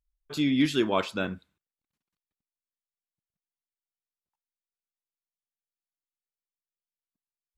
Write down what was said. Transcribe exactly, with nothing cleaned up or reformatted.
do you usually watch then?